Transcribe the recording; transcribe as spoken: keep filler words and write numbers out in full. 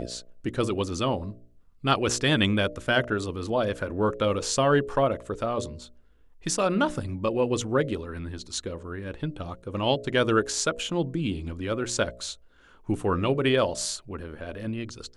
because it was his own, notwithstanding that the factors of his life had worked out a sorry product for thousands. He saw nothing but what was regular in his discovery at Hintock of an altogether exceptional being of the other sex, who for nobody else would have had any existence.